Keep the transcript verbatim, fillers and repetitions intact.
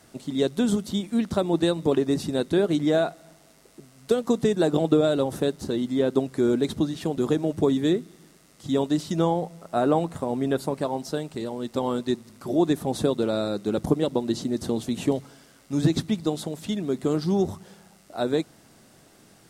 Donc, il y a deux outils ultra modernes pour les dessinateurs. Il y a d'un côté de la grande halle, en fait, il y a donc euh, l'exposition de Raymond Poivet, qui en dessinant à l'encre en mille neuf cent quarante-cinq et en étant un des gros défenseurs de la, de la première bande dessinée de science-fiction, nous explique dans son film qu'un jour, avec